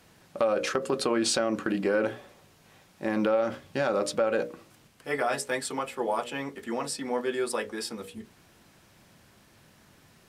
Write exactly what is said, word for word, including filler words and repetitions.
Uh, triplets always sound pretty good. And uh, yeah, that's about it. Hey guys, thanks so much for watching. If you want to see more videos like this in the future,